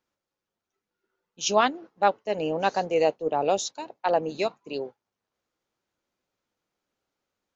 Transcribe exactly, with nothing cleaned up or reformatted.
Joan va obtenir una candidatura a l'Oscar a la millor actriu.